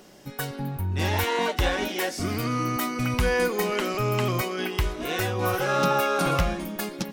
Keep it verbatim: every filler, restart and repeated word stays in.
Neja Yesu, we woroi, we woroi.